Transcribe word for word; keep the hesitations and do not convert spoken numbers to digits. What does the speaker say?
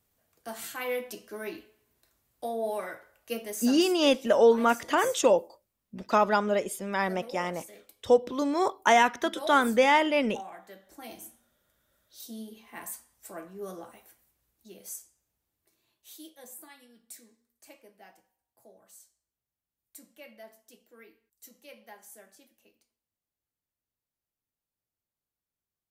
a higher degree or give the iyi niyetli olmaktan çok bu kavramlara isim vermek yani toplumu ayakta tutan değerlerini he has for your life. Yes. He assigned you to take that course, to get that degree, to get that certificate.